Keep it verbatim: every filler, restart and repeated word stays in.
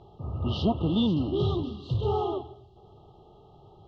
Jacqueline. Non, stop.